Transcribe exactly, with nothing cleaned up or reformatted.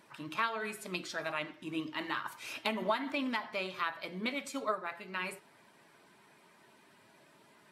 calories to make sure that I'm eating enough. And one thing that they have admitted to or recognized